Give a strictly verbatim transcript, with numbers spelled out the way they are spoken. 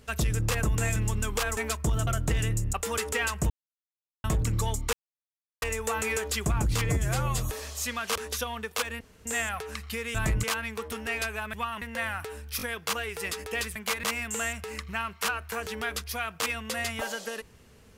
같이 그때도 내는 건 내 외로 생각보다 빨아들이 I put it down 없던 고삐리 왕이었지 확실히 심하죠 shown the fitting now 길이 아닌데 아닌 것도 내가 가면 왕 now trailblazing that is getting in man 남 탓하지 말고 try to be a man 여자들이